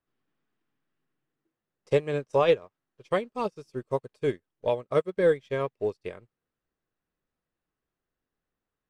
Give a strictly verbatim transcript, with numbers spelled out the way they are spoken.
Ten minutes later, the train passes through Cockatoo while an overbearing shower pours down.